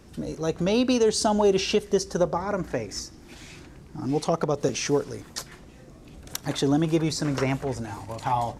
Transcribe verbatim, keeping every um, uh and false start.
Like maybe there's some way to shift this to the bottom face. And we'll talk about that shortly. Actually, let me give you some examples now of how